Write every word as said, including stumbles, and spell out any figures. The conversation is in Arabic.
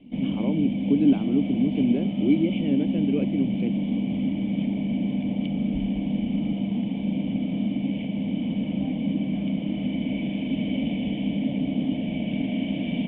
حرام كل اللي عملوه في الموسم ده، ويجي احنا مثلا دلوقتي نبتدي.